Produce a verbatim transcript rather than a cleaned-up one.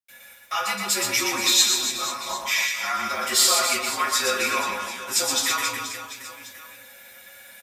I didn't enjoy school that much, and I decided quite early on that I was going